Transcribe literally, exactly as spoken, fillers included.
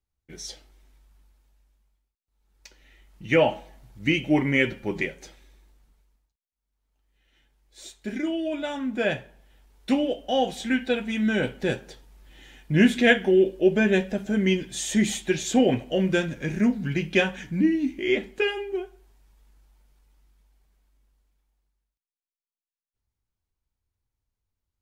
Ja, vi går med på det. Strålande! Då avslutar vi mötet. Nu ska jag gå och berätta för min systerson om den roliga nyheten.